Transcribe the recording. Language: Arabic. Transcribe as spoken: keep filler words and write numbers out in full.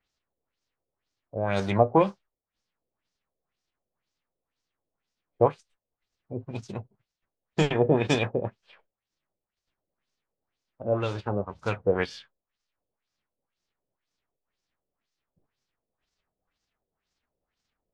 دي مكوة. شفت. يلا يا باشا، انا فكرت يا باشا.